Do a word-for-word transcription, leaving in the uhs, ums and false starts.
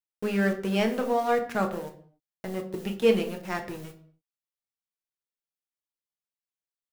We are at the end of all our trouble and at the beginning of happiness.